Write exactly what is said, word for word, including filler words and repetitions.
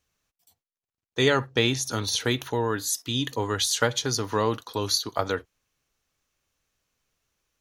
They are based on straightforward speed over stretches of road close to other